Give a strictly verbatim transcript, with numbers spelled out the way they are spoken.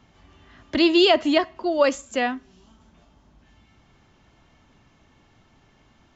привет я костя